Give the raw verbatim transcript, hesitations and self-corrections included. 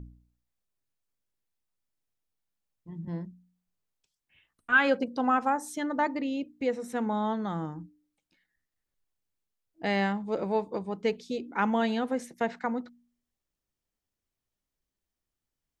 Uhum. Ai, eu tenho que tomar a vacina da gripe essa semana. É, vou- eu vou, eu vou ter que. Amanhã vai, vai ficar muito.